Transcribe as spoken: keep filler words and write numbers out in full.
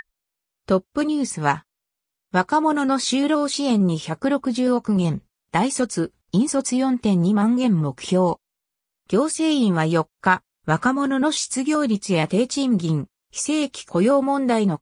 トップニュースは、若者の就労支援にひゃくろくじゅうおくえん、大卒、引率 よんてんにまんえん目標。行政院はよっか、若者の失業率や低賃金、非正規雇用問題の